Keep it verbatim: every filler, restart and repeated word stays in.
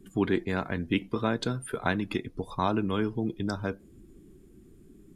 Damit wurde er ein Wegbereiter für einige epochale Neuerungen innerhalb